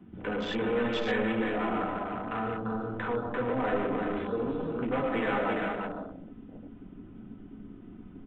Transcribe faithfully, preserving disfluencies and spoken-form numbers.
The senior chairman are uncomfortable. I will not be out.